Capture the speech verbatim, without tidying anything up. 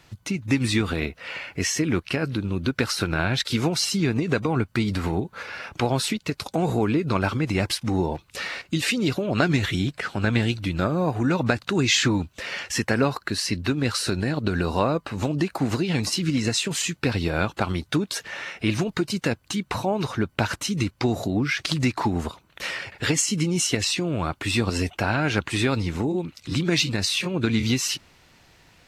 démesurée. Et c'est le cas de nos deux personnages qui vont sillonner d'abord le pays de Vaud pour ensuite être enrôlés dans l'armée des Habsbourg. Ils finiront en Amérique, en Amérique du Nord, où leur bateau échoue. C'est alors que ces deux mercenaires de l'Europe vont découvrir une civilisation supérieure parmi toutes et ils vont petit à petit prendre le parti des Peaux-Rouges qu'ils découvrent. Récit d'initiation à plusieurs étages, à plusieurs niveaux, l'imagination d'Olivier Sy